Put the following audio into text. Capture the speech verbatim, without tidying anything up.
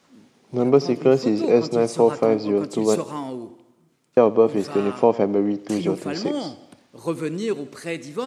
Number sequence is S nine four five zero two one. Date of birth is twenty-fourth February two thousand twenty-six. Revenir auprès d'Yvonne.